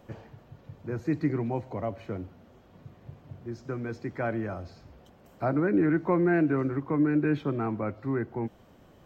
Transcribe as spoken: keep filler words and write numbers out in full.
the sitting room of corruption, these domestic areas. And when you recommend on recommendation number two, a